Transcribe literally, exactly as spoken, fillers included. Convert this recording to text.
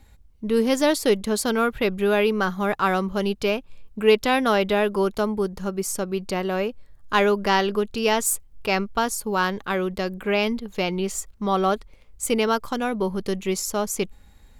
দুহেজাৰ চৈধ্য চনৰ ফেব্ৰুৱাৰী মাহৰ আৰম্ভণিতে গ্ৰেটাৰ নয়ডাৰ গৌতম বুদ্ধ বিশ্ববিদ্যালয় আৰু গালগোটিয়াছ কেম্পাছ ওৱান আৰু দ্য গ্ৰেণ্ড ভেনিচ মলত চিনেমাখনৰ বহুতো দৃশ্য চিত্ৰিত